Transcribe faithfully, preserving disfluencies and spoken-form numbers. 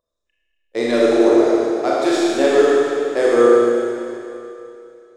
Ain't another quarterback. I've just never, ever